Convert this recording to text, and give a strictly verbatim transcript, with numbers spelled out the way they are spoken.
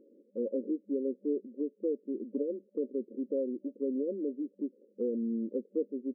A Rússia lançou dezassete drones contra o território ucraniano, mas isto, um, as forças